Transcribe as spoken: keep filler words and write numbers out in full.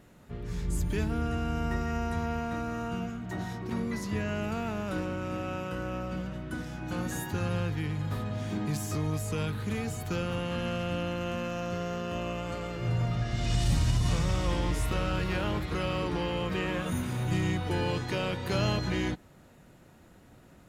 Спят друзья, оставив Иисуса Христа, а Он стоял в проломе, и пот как капли